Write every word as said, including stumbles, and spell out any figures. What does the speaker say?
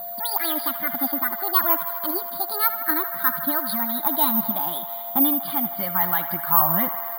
three Iron Chef competitions on the Food Network, and he's taking us on a cocktail journey again today. An intensive, I like to call it.